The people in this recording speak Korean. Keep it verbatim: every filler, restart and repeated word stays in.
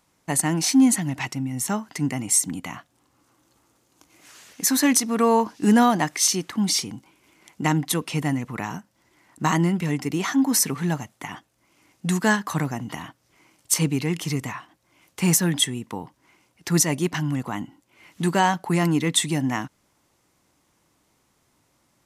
사상 신인상을 받으면서 등단했습니다. 소설집으로 은어 낚시 통신, 남쪽 계단을 보라, 많은 별들이 한 곳으로 흘러갔다, 누가 걸어간다, 제비를 기르다, 대설주의보, 도자기 박물관, 누가 고양이를 죽였나,